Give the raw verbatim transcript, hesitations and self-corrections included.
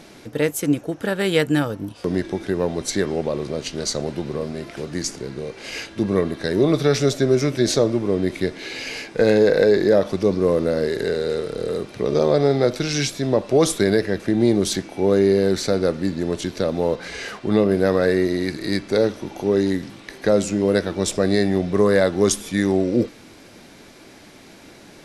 Predsjednik uprave jedne od njih. Mi pokrivamo cijelu obalu, znači ne samo Dubrovnik, od Istre do Dubrovnika i unutrašnjosti, međutim sam Dubrovnik je jako dobro onaj, prodavan na tržištima. Postoje nekakvi minusi koje sada vidimo, čitamo u novinama i, i tako, koji kazuju o nekakvom smanjenju broja gostiju u